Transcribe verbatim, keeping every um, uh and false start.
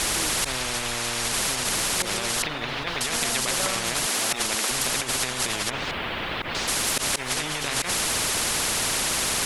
Chắc mình nếu mình giới thiệu cho bạn bè á thì mình cũng sẽ được thêm tiền á. Như đa cấp